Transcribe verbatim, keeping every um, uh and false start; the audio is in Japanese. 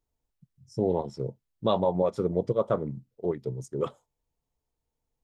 そうなんですよ。まあまあまあ、ちょっと元が多分多いと思うんですけど。